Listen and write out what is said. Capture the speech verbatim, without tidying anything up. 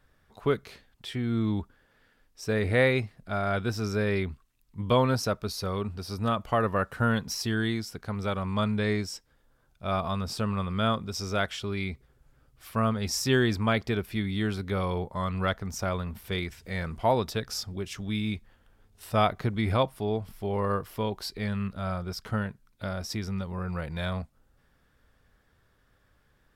Quick to say, hey, uh, this is a bonus episode. This is not part of our current series that comes out on Mondays uh, on the Sermon on the Mount. This is actually from a series Mike did a few years ago on reconciling faith and politics, which we thought could be helpful for folks in uh, this current uh, season that we're in right now.